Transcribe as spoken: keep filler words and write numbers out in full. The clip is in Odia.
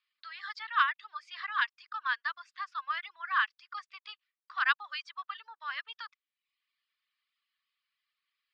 ଦୁଇ ହଜାର ଆଠ ମସିହାର ଆର୍ଥିକ ମାନ୍ଦାବସ୍ଥା ସମୟରେ ମୋର ଆର୍ଥିକ ସ୍ଥିତି ଖରାପ ହୋଇଯିବ ବୋଲି ମୁଁ ଭୟଭୀତ।